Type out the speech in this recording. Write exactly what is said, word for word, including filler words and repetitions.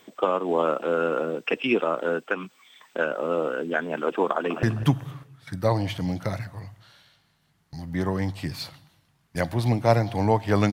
أفكار وكثيرة تم يعني العثور عليها. Te duc să-i dau niște mâncare acolo, în birou închis. I-am pus mâncare într-un loc, el